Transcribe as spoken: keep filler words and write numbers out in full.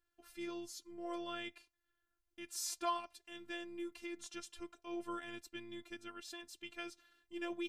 feels more like it stopped and then New Kids just took over and it's been New Kids ever since, because, you know, we